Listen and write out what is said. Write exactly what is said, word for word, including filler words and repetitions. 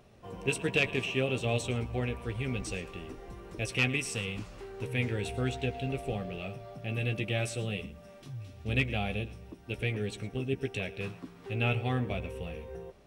This protective shield is also important for human safety. As can be seen, the finger is first dipped into formula and then into gasoline. When ignited, the finger is completely protected and not harmed by the flame.